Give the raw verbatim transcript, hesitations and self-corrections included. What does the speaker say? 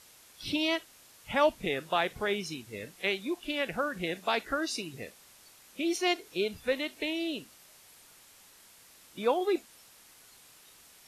can't help him by praising him, and you can't hurt him by cursing him. He's an infinite being. The only